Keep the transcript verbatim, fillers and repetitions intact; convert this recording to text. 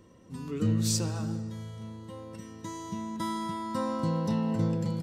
blusa.